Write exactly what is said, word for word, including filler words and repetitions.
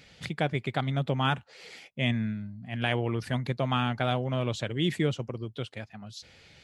de qué camino tomar en, en la evolución que toma cada uno de los servicios o productos que hacemos.